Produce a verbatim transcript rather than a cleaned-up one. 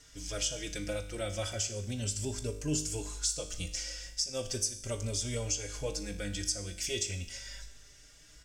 W Warszawie temperatura waha się od minus dwóch do plus dwóch stopni. Synoptycy prognozują, że chłodny będzie cały kwiecień.